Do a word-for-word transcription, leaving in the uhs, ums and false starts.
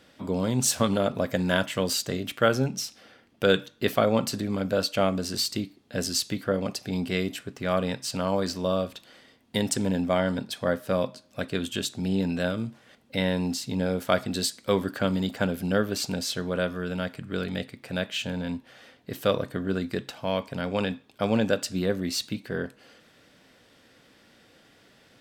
going, so I'm not like a natural stage presence. But if I want to do my best job as a st- as a speaker, I want to be engaged with the audience. And I always loved intimate environments where I felt like it was just me and them. And, you know, if I can just overcome any kind of nervousness or whatever, then I could really make a connection. And it felt like a really good talk. And I wanted I wanted that to be every speaker.